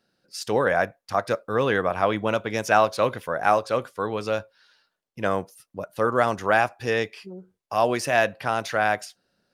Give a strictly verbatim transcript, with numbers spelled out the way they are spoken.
story. I talked to earlier about how he went up against Alex Okafor. Alex Okafor was a, you know, what, third round draft pick, mm-hmm. always had contracts,